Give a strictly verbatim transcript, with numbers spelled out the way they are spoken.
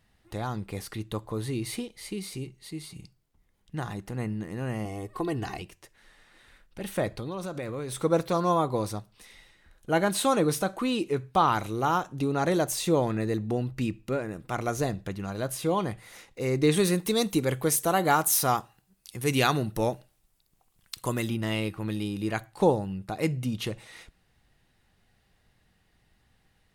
È anche scritto così? Sì, sì, sì, sì, sì. Night, non è, non è come Night. Perfetto, non lo sapevo, ho scoperto una nuova cosa. La canzone, questa qui, parla di una relazione del buon Pip, parla sempre di una relazione e dei suoi sentimenti per questa ragazza. Vediamo un po' come li, come li, li racconta e dice: